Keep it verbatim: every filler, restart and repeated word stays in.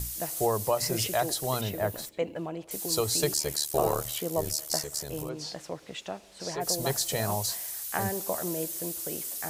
This, for buses X one and X two. The money to go so six six four she loved is this, six inputs, um, this orchestra. So we six had all mixed channels, and got her meds in place.